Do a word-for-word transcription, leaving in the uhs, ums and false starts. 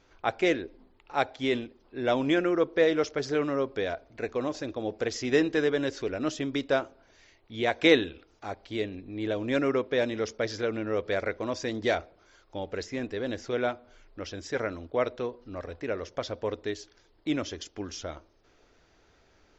aquel a quien la Unión Europea y los países de la Unión Europea reconocen como presidente de Venezuela nos invita, y aquel a quien ni la Unión Europea ni los países de la Unión Europea reconocen ya como presidente de Venezuela, nos encierra en un cuarto, nos retira los pasaportes y nos expulsa